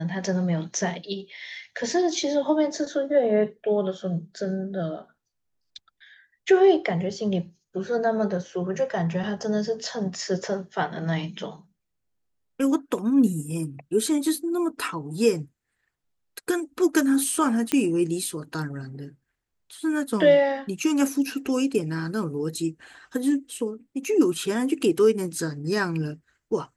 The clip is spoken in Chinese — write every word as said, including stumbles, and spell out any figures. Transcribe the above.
他真的没有在意。可是其实后面次数越来越多的时候，你真的就会感觉心里不是那么的舒服，就感觉他真的是蹭吃蹭饭的那一种。哎，我懂你耶，有些人就是那么讨厌，跟不跟他算，他就以为理所当然的，就是那种对啊，你就应该付出多一点啊那种逻辑。他就是说你就有钱啊，就给多一点，怎样了？哇，